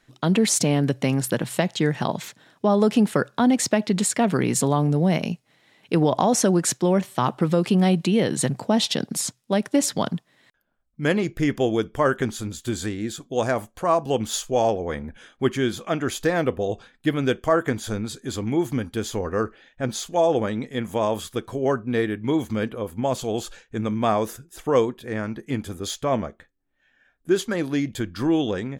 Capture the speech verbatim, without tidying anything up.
Understand the things that affect your health while looking for unexpected discoveries along the way. It will also explore thought-provoking ideas and questions, like this one. Many people with Parkinson's disease will have problems swallowing, which is understandable given that Parkinson's is a movement disorder and swallowing involves the coordinated movement of muscles in the mouth, throat, and into the stomach. This may lead to drooling